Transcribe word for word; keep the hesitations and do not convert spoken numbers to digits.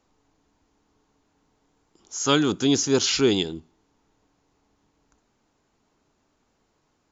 салют ты несовершенен